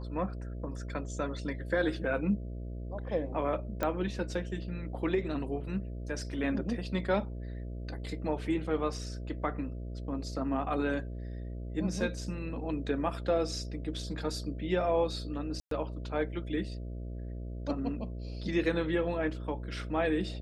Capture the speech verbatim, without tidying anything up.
macht, sonst kann es da ein bisschen gefährlich werden. Okay. Aber da würde ich tatsächlich einen Kollegen anrufen, der ist gelernter mhm. Techniker. Da kriegt man auf jeden Fall was gebacken, dass wir uns da mal alle hinsetzen mhm. und der macht das, den gibst einen Kasten Bier aus und dann ist er auch total glücklich. Dann geht die Renovierung einfach auch geschmeidig.